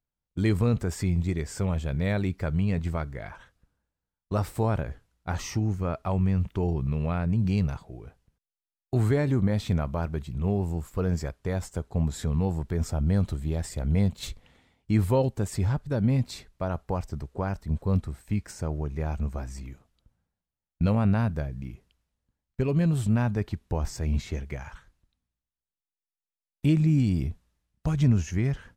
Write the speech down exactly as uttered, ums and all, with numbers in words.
Levanta-se em direção à janela e caminha devagar. Lá fora, a chuva aumentou, não há ninguém na rua. O velho mexe na barba de novo, franze a testa como se um novo pensamento viesse à mente e volta-se rapidamente para a porta do quarto enquanto fixa o olhar no vazio. Não há nada ali. Pelo menos nada que possa enxergar. Ele pode nos ver?